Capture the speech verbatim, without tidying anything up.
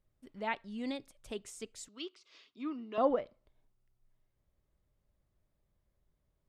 that unit takes six weeks, you know it.